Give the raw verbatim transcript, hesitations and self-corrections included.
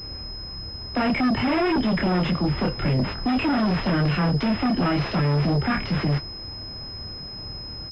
By comparing ecological footprints, we can understand how different lifestyles and practices